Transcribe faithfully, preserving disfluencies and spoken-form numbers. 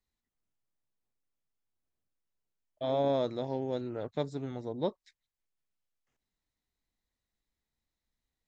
اه، اللي هو القفز بالمظلات.